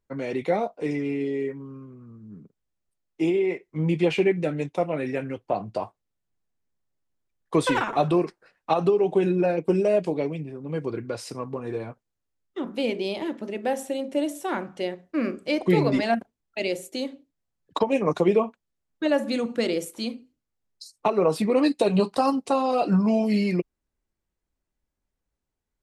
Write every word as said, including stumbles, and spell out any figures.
America, ehm, e mi piacerebbe ambientarla negli anni 'ottanta. Così, Ah! ador adoro quel quell'epoca, quindi secondo me potrebbe essere una buona idea. Ah, vedi? Eh, potrebbe essere interessante. Mh, e tu come Quindi la svilupperesti? come? Non ho capito? Come la svilupperesti? Allora, sicuramente anni 'ottanta lui lo